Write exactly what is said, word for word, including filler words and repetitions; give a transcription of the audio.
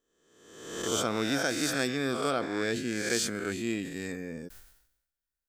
Η προσαρμογή θα αρχίσει να γίνεται τώρα που έχει θέσει συμμετοχή και